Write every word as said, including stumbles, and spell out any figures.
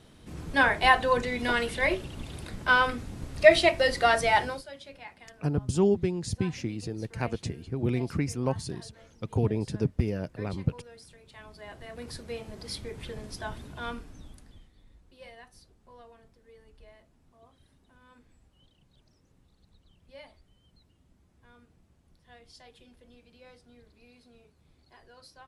No, Outdoor Dude ninety-three. Um, go check those guys out, and also check out Canada. An absorbing species in the cavity will increase losses, according to the Beer Lambert. Check all those three channels out there. Links will be in the description and stuff. Um, but yeah, that's all I wanted to really get off. Um, yeah. Um, so stay tuned for new videos, new reviews, new outdoor stuff.